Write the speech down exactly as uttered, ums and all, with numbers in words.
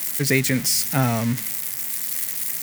those agents um,